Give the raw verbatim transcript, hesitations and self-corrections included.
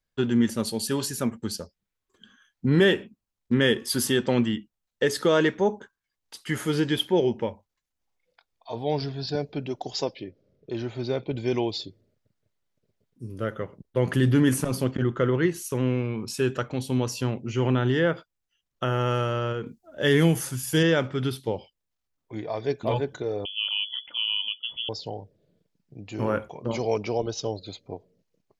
de deux mille cinq cents. C'est aussi simple que ça. Mais, mais ceci étant dit, est-ce qu'à l'époque, tu faisais du sport ou pas? Avant, je faisais un peu de course à pied et je faisais un peu de vélo aussi. D'accord. Donc, les deux mille cinq cents kilocalories sont, c'est ta consommation journalière euh, ayant f- fait un peu de sport. Oui, avec, Donc, avec euh, façon, du- ouais. Donc, durant, durant mes séances de sport.